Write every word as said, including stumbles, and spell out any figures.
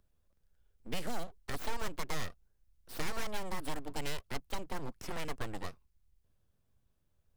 బిహు అసోమంతటా సామాన్యంగా జరుపుకునే అత్యంత ముఖ్యమైన పండుగ.